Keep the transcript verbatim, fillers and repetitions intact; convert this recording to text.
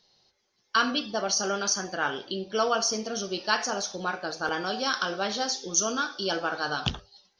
Àmbit de Barcelona Central: inclou els centres ubicats a les comarques de l'Anoia, el Bages, Osona i el Berguedà.